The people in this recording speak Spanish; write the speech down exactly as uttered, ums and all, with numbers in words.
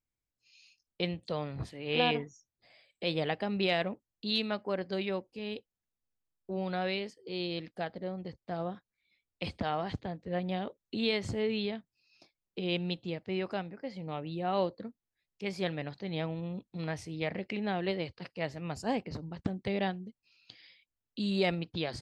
Claro. Entonces, ella la cambiaron y me acuerdo yo que una vez eh, el catre donde estaba estaba bastante dañado y ese día eh, mi tía pidió cambio, que si no había otro, que si al menos tenían un- una silla reclinable de estas que hacen masajes, que son bastante grandes, y a mi tía